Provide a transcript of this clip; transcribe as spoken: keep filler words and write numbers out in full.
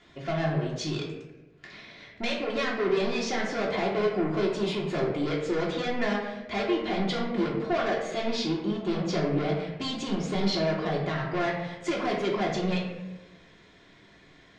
方案为界。美股、亚股连日下挫，台北股会继续走跌。昨天呢，台币盘中贬破了三十一点九元，逼近三十二块大关，最快最快今天。